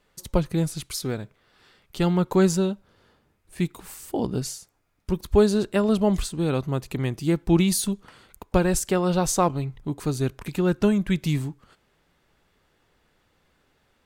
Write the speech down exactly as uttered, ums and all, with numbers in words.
para as crianças perceberem. Que é uma coisa... Fico, foda-se. Porque depois elas vão perceber automaticamente. E é por isso que parece que elas já sabem o que fazer. Porque aquilo é tão intuitivo.